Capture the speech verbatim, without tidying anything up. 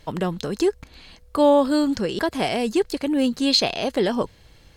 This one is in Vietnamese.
cộng đồng tổ chức. Cô Hương Thủy có thể giúp cho Khánh Nguyên chia sẻ về lễ hội